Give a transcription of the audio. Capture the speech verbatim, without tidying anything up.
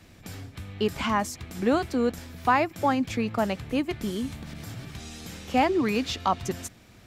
It has Bluetooth five point three connectivity, can reach up to